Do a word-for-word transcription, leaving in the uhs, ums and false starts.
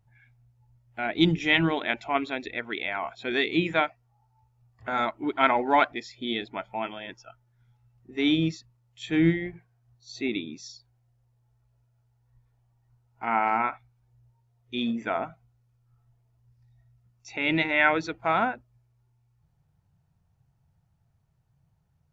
uh, in general, our time zones are every hour. So they're either, uh, and I'll write this here as my final answer, these two cities are either ten hours apart